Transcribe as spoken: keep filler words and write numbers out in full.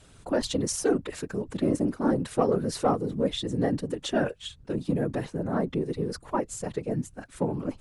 The question is so difficult that he is inclined to follow his father's wishes and enter the church, though you know better than I do that he was quite set against that formerly.